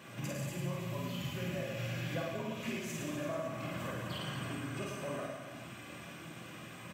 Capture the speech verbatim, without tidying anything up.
Testimony on straight ahead. Their own case will never be different. It's just all right.